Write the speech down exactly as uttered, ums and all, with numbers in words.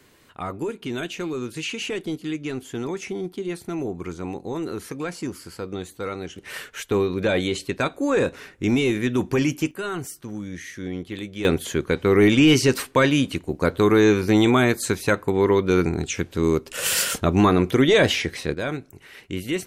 А Горький начал защищать интеллигенцию, но очень интересным образом. Он согласился, с одной стороны, что да, есть и такое, имея в виду политиканствующую интеллигенцию, которая лезет в политику, которая занимается всякого рода, значит, вот, обманом трудящихся, да. И здесь